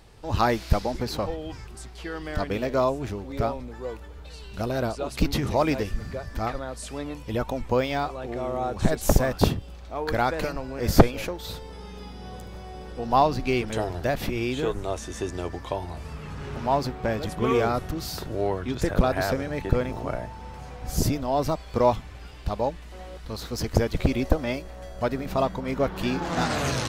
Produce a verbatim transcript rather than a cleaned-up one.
No high, tá bom, pessoal? Tá bem legal o jogo, tá? Galera, o Kit Holiday, tá? Ele acompanha o headset Kraken Essentials, o mouse gamer Death Adder, o mousepad Goliathus e o teclado semi-mecânico Sinosa Pro, tá bom? Então se você quiser adquirir também, pode vir falar comigo aqui